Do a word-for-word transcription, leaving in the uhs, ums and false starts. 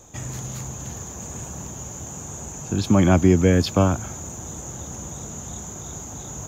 So this might not be a bad spot.